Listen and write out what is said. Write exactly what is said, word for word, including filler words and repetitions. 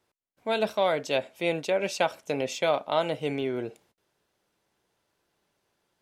Well a chairde, bhí an deireadh seachtaine seo anna himiúil.